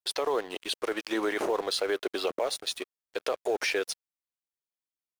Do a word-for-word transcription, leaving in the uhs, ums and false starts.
сторонний и справедливой реформы Совета Безопасности – это общая цель.